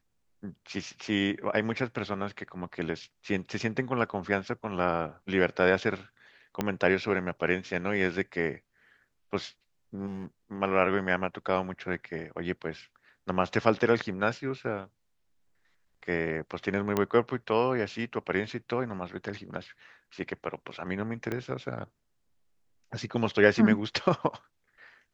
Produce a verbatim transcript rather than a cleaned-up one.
Sí, sí, sí, hay muchas personas que como que les sien- se sienten con la confianza, con la libertad de hacer comentarios sobre mi apariencia, ¿no? Y es de que, pues, mm, a lo largo de mi vida me ha tocado mucho de que, oye, pues, nomás te falta ir al gimnasio, o sea, que pues tienes muy buen cuerpo y todo, y así, tu apariencia y todo, y nomás vete al gimnasio. Así que, pero pues a mí no me interesa, o sea, así como estoy, así me Mm. gusto.